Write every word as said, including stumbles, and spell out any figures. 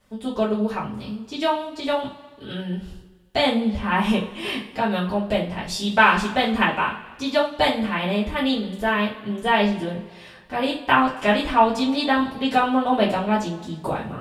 愈搁愈含呢。即种即种嗯变态，敢毋通讲变态，是吧？是变态吧？即种变态呢，趁你毋知毋知的时阵，甲你偷甲你偷针，你当你敢拢袂感觉真奇怪嘛？